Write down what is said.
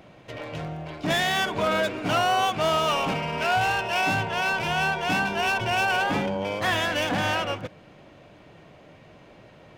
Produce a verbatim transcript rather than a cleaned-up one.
Can't work no more. No, no, no, no, no, no, no. And it had a